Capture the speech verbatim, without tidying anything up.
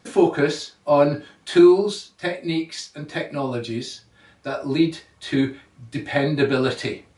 Focus on tools, techniques and technologies that lead to dependability.